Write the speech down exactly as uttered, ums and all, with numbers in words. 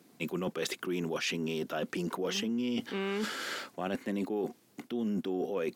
niin kuin nopeasti greenwashingia tai pinkwashingia, mm. vaan että ne niin kuin tuntuu oikein.